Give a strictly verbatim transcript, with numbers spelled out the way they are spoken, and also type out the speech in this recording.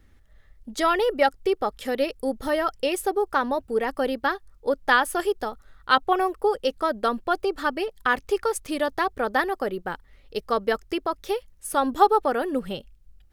ଜଣେ ବ୍ୟକ୍ତି ପକ୍ଷରେ ଉଭୟ ଏସବୁ କାମ ପୂରା କରିବା ଓ ତା' ସହିତ ଆପଣଙ୍କୁ ଏକ ଦମ୍ପତି ଭାବେ ଆର୍ଥିକ ସ୍ଥିରତା ପ୍ରଦାନ କରିବା ଏକ ବ୍ୟକ୍ତି ପକ୍ଷେ ସମ୍ଭବପର ନୁହେଁ ।